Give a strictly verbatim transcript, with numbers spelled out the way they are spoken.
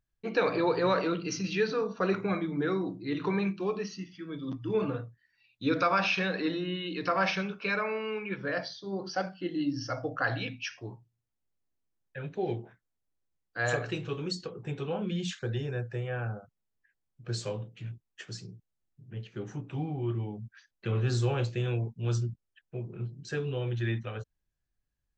Então, eu, eu, eu- esses dias eu falei com um amigo meu, ele comentou desse filme do Duna, e eu tava achando, ele, eu tava achando que era um universo, sabe, aqueles apocalíptico? É um pouco. Só que É, tem toda uma história, tem toda uma mística ali, né? Tem a, o pessoal que, tipo assim, vem que vê o futuro, tem umas visões, tem um- umas, tipo, eu não sei o nome direito lá, mas